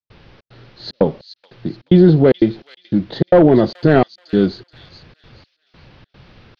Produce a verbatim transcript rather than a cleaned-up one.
So the easiest way to tell when a sound is